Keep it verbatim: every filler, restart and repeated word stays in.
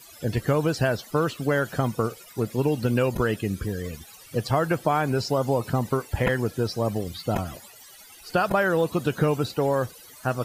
and Tecovas has first wear comfort with little to no break-in period. It's hard to find this level of comfort paired with this level of style. Stop by your local Tecovas store, have a